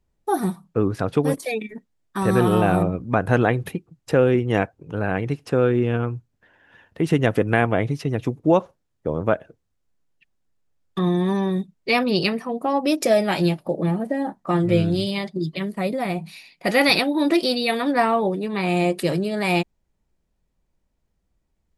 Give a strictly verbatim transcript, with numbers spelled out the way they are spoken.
Ủa hả? Ừ, xáo trúc ấy. Ơ chà. À, Thế nên là bản thân là anh thích chơi nhạc, là anh thích chơi ờ, thích chơi nhạc Việt Nam và anh thích chơi nhạc Trung Quốc, kiểu như vậy. à, em thì em không có biết chơi loại nhạc cụ nào hết á. Còn về Ừ. nghe thì em thấy là thật ra là em cũng không thích i đi em lắm đâu, nhưng mà kiểu như là